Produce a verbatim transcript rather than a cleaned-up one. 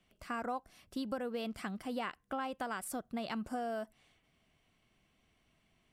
ทารกที่บริเวณถังขยะใกล้ตลาดสดในอำเภอ